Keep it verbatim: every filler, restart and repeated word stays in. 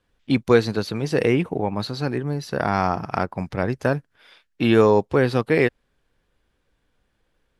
Y pues entonces me dice, hey hijo, vamos a salir, me dice, a, a comprar y tal. Y yo, pues, ok.